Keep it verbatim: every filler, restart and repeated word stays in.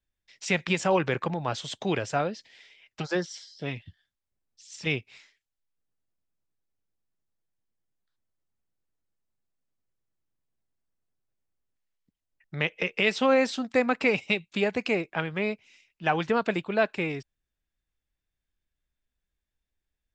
se empieza a volver como más oscura, ¿sabes? Entonces, sí, sí, me- e- eso es un tema que, fíjate que a mí me, la última película que